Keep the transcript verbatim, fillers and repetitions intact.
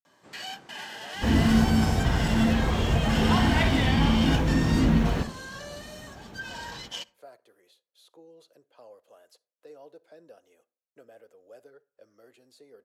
Factories, schools, and power plants, they all depend on you. No matter the weather, emergency, or